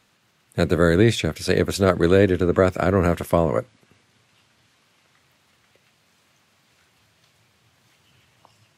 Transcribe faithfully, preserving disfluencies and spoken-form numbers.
At the very least, you have to say, if it's not related to the breath, I don't have to follow it.